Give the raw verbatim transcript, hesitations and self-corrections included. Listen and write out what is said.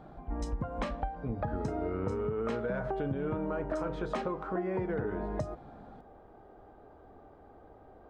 Good afternoon, my conscious co-creators.